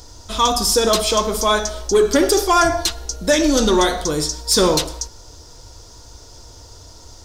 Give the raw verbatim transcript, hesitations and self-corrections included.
how to set up Shopify with Printify, then you're in the right place. So